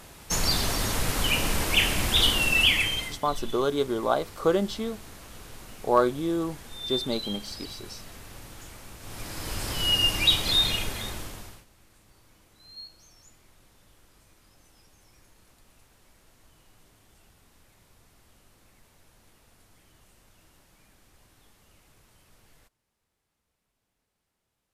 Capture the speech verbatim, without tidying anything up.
Responsibility of your life? Couldn't you? Or are you just making excuses?